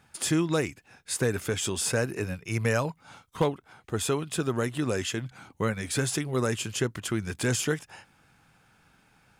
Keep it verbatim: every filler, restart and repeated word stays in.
Too late, state officials said in an email, quote, pursuant to the regulation where an existing relationship between the district